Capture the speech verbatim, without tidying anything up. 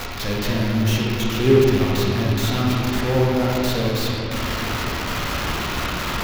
Titanium machines cleared the oxygen sound before that says